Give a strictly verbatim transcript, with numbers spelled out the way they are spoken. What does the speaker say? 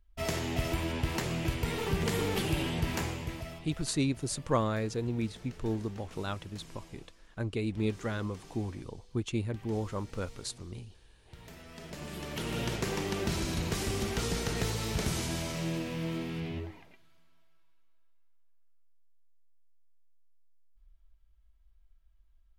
He perceived the surprise and immediately pulled the bottle out of his pocket and gave me a dram of cordial, which he had brought on purpose for me.